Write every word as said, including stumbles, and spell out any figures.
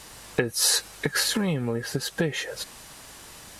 It's extremely suspicious.